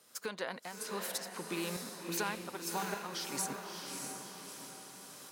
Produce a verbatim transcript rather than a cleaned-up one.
Es könnte ein ernsthaftes Problem sein, aber das wollen wir ausschließen.